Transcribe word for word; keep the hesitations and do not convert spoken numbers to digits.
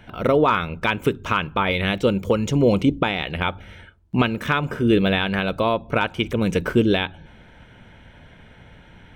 ระหว่างการฝึกผ่านไปนะฮะจนพ้นชั่วโมงที่แปดนะครับมันข้ามคืนมาแล้วนะฮะแล้วก็พระอาทิตย์กำลังจะขึ้นแล้ว